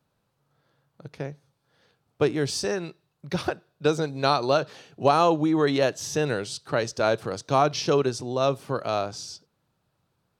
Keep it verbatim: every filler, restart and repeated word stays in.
Okay? But your sin, God doesn't not love. While we were yet sinners, Christ died for us. God showed his love for us